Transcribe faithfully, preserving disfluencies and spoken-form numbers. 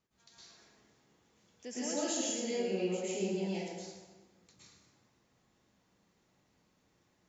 Ты слышишь, Лего вообще или нет?